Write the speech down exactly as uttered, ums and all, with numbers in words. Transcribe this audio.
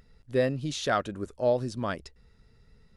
Then he shouted with all his might,